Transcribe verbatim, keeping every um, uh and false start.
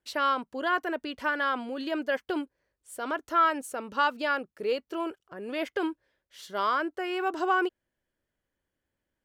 एतेषां पुरातनपीठानां मूल्यं द्रष्टुं, समर्थान् सम्भाव्यान् क्रेतॄन् अन्वेष्टुं श्रान्त एव भवामि।